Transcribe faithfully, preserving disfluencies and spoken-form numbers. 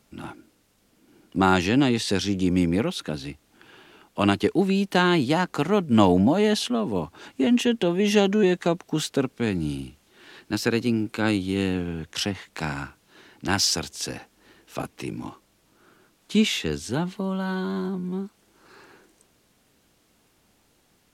No. Má žena, je se řídí mými rozkazy. Ona tě uvítá jak rodnou, moje slovo, jenže to vyžaduje kapku strpení. Nasredinka je křehká, na srdce, Fatimo. Tiše zavolám.